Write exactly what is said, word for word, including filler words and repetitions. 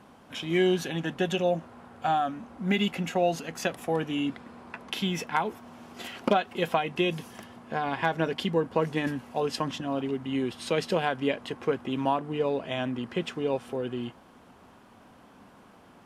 Actually use any of the digital um, MIDI controls except for the keys out. But if I did uh, have another keyboard plugged in, all this functionality would be used. So I still have yet to put the mod wheel and the pitch wheel for the